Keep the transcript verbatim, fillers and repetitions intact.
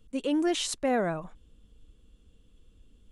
The English sparrow.